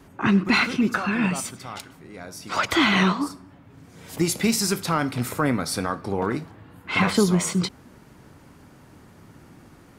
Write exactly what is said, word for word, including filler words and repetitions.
I'm back in class. What the hell? These pieces of time can frame us in our glory. I have to listen to